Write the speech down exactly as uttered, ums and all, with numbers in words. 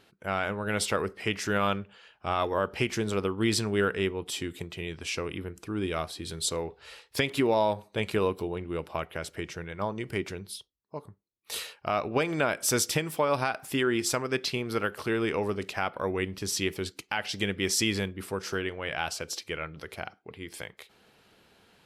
uh, and we're going to start with Patreon, uh, where our patrons are the reason we are able to continue the show even through the off season. So thank you all. Thank you, local Winged Wheel podcast patron, and all new patrons. Welcome. Uh, Wingnut says, tinfoil hat theory. Some of the teams that are clearly over the cap are waiting to see if there's actually going to be a season before trading away assets to get under the cap. What do you think?